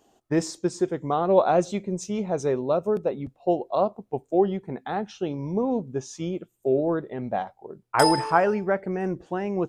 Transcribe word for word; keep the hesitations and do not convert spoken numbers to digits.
This specific model, as you can see, has a lever that you pull up before you can actually move the seat forward and backward. I would highly recommend playing with